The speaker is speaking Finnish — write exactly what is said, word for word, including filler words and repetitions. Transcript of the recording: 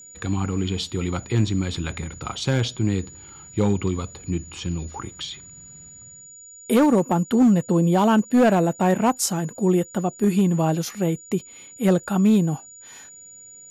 jotka mahdollisesti olivat ensimmäisellä kertaa säästyneet, joutuivat nyt sen uhriksi. Euroopan tunnetuin jalan pyörällä tai ratsain kuljettava pyhiinvaellusreitti El Camino